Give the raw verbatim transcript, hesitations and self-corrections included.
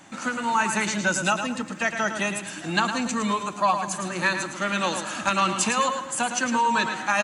Criminalization does nothing to protect our kids, nothing to remove the profits from the hands of criminals. And until such a moment as